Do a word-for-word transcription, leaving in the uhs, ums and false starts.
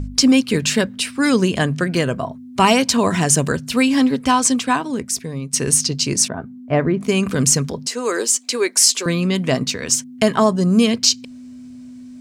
to make your trip truly unforgettable. Viator has over three hundred thousand travel experiences to choose from. Everything from simple tours to extreme adventures, and all the niche